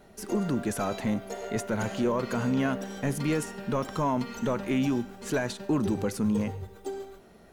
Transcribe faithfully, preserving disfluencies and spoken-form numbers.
उर्दू के साथ हैं। इस तरह की और कहानियाँ S B S dot com dot A you slash Urdu पर सुनिए।